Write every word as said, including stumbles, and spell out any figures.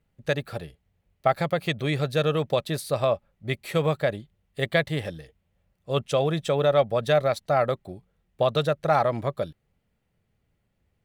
ତାରିଖରେ ପାଖାପାଖି ଦୁଇ ହଜାରରୁ ପଚିଶ ଶହ ବିକ୍ଷୋଭକାରୀ ଏକାଠି ହେଲେ ଓ ଚୌରି ଚୌରାର ବଜାର ରାସ୍ତା ଆଡ଼କୁ ପଦଯାତ୍ରା ଆରମ୍ଭ କଲେ ।